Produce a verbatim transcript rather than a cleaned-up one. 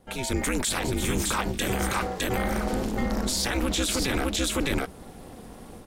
Cookies and drinks, and you've got dinner, got dinner. Sandwiches for dinner, sandwiches for dinner.